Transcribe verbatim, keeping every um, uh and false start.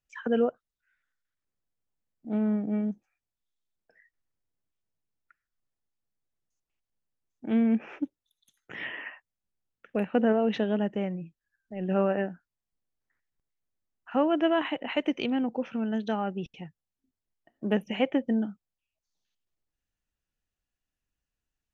لحد دلوقتي. امم. امم. وياخدها بقى ويشغلها تاني، اللي هو إيه؟ هو ده بقى ح- حتة إيمان وكفر ملناش دعوة بيها. بس حتة إنه